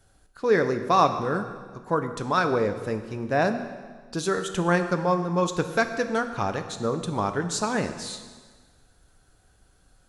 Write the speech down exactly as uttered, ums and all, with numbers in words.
Clearly Wagner, according to my way of thinking then, deserves to rank among the most effective narcotics known to modern science.